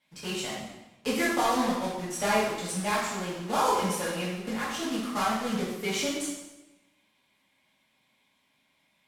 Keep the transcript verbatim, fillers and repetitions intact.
If you're following a whole foods diet, which is naturally low in sodium, you can actually be chronically deficient